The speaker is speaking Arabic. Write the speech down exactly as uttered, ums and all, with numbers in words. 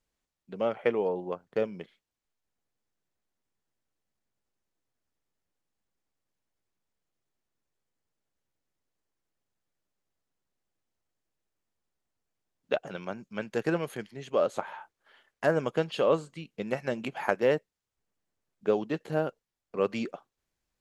دماغ حلوة والله، كمل. لا انا ما, ما انت كده ما فهمتنيش بقى صح. انا ما كانش قصدي ان احنا نجيب حاجات جودتها رديئة.